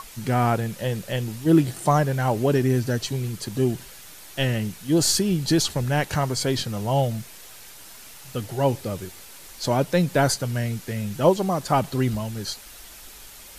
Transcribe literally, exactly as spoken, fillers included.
God and, and, and really finding out what it is that you need to do. And you'll see just from that conversation alone, the growth of it. So I think that's the main thing. Those are my top three moments.